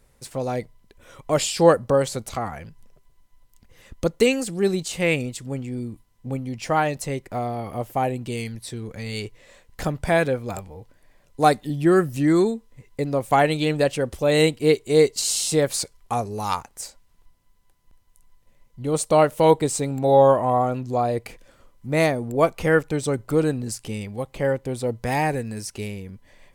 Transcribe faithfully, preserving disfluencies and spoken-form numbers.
for like a short burst of time. But things really change when you when you try and take uh, a fighting game to a competitive level. Like, your view in the fighting game that you're playing, it, it shifts a lot. You'll start focusing more on, like, man, what characters are good in this game? What characters are bad in this game?